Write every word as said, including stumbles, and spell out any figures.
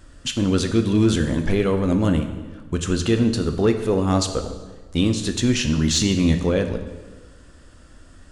Richmond was a good loser and paid over the money, which was given to the Blakeville Hospital, the institution receiving it gladly.